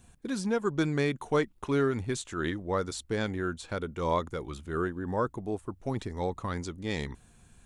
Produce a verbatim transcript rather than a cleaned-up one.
It has never been made quite clear in history why the Spaniards had a dog that was very remarkable for pointing all kinds of game.